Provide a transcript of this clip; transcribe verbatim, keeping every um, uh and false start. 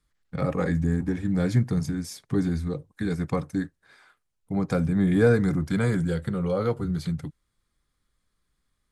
a raíz de- del gimnasio, entonces pues eso que ya hace parte como tal de mi vida, de mi rutina y el día que no lo haga pues me siento